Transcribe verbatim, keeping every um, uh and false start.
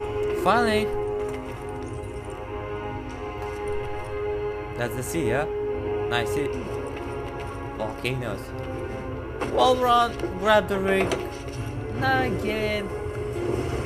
Finally! That's the sea, yeah? Nice sea. Volcanoes. Well, run, grab the rig. Not again.